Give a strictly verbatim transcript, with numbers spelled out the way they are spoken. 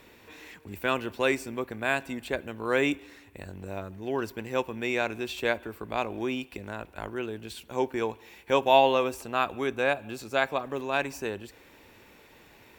When you found your place in the book of Matthew, chapter number eight, and uh, the Lord has been helping me out of this chapter for about a week, and I, I really just hope He'll help all of us tonight with that. And just exactly like Brother Laddie said, just